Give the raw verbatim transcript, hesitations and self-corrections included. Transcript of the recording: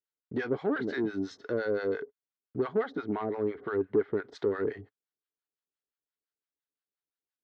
Yeah, the horse is uh, the horse is modeling for a different story.